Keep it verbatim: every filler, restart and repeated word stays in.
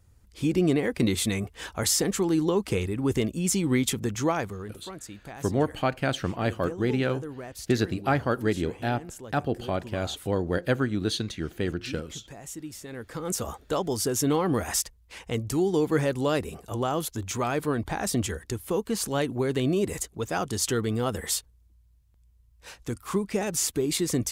Heating and air conditioning are centrally located within easy reach of the driver and front seat passenger. For more podcasts from iHeartRadio, visit the iHeartRadio app, like Apple Podcasts, or wherever you listen to your favorite shows. The capacity center console doubles as an armrest, and dual overhead lighting allows the driver and passenger to focus light where they need it without disturbing others. The crew cab's spacious and